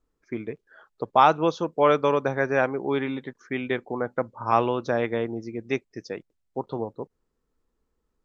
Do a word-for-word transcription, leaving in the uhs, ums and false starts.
ফিল্ডে। তো পাঁচ বছর পরে ধরো দেখা যায় আমি ওই রিলেটেড ফিল্ডের কোনো একটা ভালো জায়গায় নিজেকে দেখতে চাই প্রথমত।